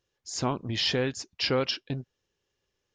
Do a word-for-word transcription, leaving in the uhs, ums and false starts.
Saint Michael's Church in